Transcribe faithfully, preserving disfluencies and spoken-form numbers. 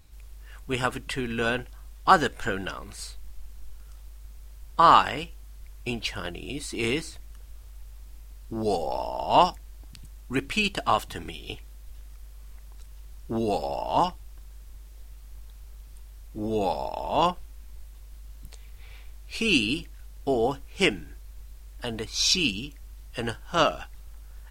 we have to learn other pronouns. I in Chinese is 我. Repeat after me. 我我 He or him, and she and her,